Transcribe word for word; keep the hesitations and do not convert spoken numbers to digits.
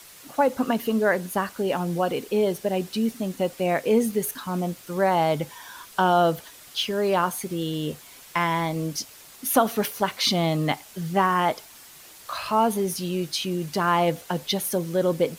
quite put my finger exactly on what it is, but I do think that there is this common thread of curiosity and self-reflection that causes you to dive a, just a little bit